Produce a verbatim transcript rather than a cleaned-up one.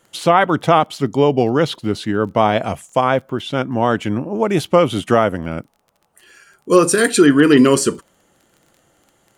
Cyber tops the global risk this year by a five percent margin. What do you suppose is driving that? Well, it's actually really no surprise.